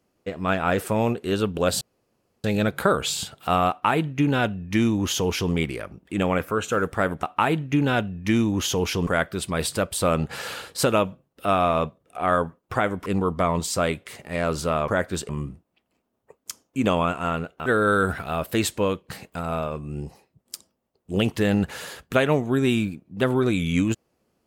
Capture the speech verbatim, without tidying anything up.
my iPhone is a blessing and a curse. Uh, I do not do social media. You know, when I first started private, I do not do social practice. My stepson set up uh, our private Inward Bound Psych as uh, practice, um, you know, on, on Twitter, uh, Facebook, um, LinkedIn, but I don't really, never really use